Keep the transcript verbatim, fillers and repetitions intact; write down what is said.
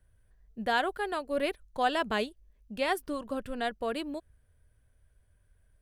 দ্বারকানগরের কলাবাঈ gas দুর্ঘটনার পরে মুখ্যমন্ত্রী